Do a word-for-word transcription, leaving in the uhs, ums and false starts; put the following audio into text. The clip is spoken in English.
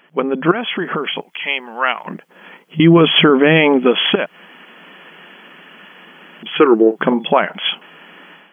When the dress rehearsal came around, he was surveying the set. Considerable compliance.